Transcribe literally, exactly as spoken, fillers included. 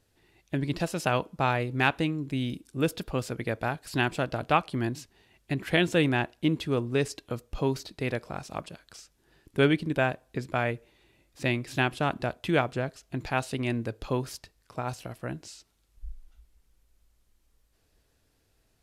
And we can test this out by mapping the list of posts that we get back, snapshot.documents, and translating that into a list of post data class objects. The way we can do that is by saying snapshot.toObjects and passing in the post class reference.